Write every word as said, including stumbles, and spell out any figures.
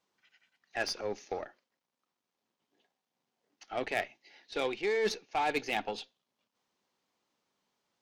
S O four. Okay, so here's five examples.